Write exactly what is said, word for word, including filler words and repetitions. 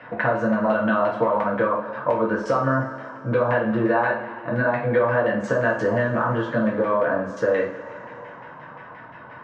my cousin and let him know that's where I want to go over the summer. Go ahead and do that, and then I can go ahead and send that to him. I'm just going to go and say,